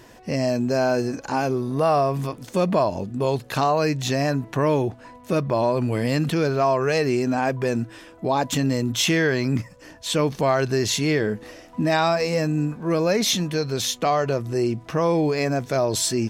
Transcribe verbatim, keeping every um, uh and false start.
And uh, I love football, both college and pro football, and we're into it already, and I've been watching and cheering so far this year. Now, in relation to the start of the pro N F L season,